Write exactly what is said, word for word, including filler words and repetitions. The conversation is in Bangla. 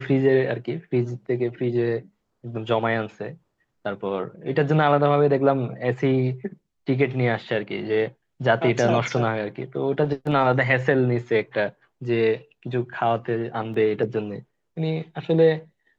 ফ্রিজে আর কি, ফ্রিজ থেকে ফ্রিজে একদম জমায় আনছে। তারপর এটার জন্য আলাদাভাবে দেখলাম এসি টিকিট নিয়ে আসছে আর কি, যে যাতে এটা আচ্ছা নষ্ট আচ্ছা। না হয় আর কি। তো ওটার জন্য আলাদা হ্যাসেল নিচ্ছে একটা, যে কিছু খাওয়াতে আনবে এটার জন্য। মানে আসলে